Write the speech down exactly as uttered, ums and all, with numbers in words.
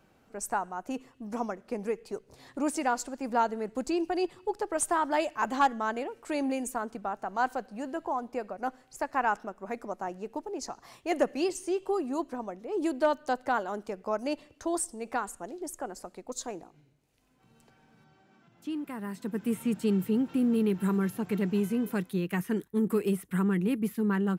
प्रस्तावमाथि भ्रमण केन्द्रित थियो। रुसी राष्ट्रपति भ्लादिमिर पुटिन पनि उक्त प्रस्तावलाई आधार मानेर क्रेमलिन शान्ति वार्ता मार्फत युद्धको अन्त्य गर्न सकारात्मक रहेको बताइएको पनि छ। यद्यपि सीको यो भ्रमणले युद्ध तत्काल अन्त्य गर्ने ठोस निकास पनि निस्कन सकेको छैन। चीनका राष्ट्रपति सी जिनपिङ तीन दिने भ्रमण सकेर बेजिङ फर्किएका छन्। उनको यस भ्रमणले विश्वमा